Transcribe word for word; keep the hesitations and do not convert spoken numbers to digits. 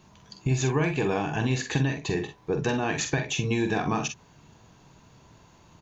He's a regular and he's connected, but then I expect you knew that much.